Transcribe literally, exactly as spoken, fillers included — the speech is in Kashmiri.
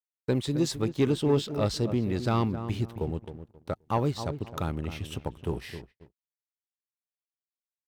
تمہِ سٕندِس ؤکیٖلس اوس اعصابی نظام بِہِتھ گومُت تہٕ اوے سپُد کامہِ نِش سُبکدوش۔